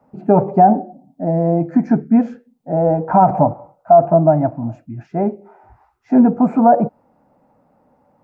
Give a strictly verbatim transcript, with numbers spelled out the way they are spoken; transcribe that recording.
dikdörtgen e, küçük bir e, karton. Kartondan yapılmış bir şey. Şimdi pusula